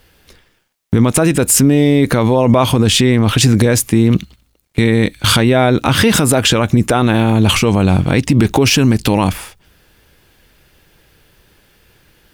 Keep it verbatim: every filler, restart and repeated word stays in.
ומצאתי את עצמי כעבור ארבעה חודשים, אחרי שהתגייסתי, כחייל הכי חזק שרק ניתן היה לחשוב עליו. הייתי בכושר מטורף.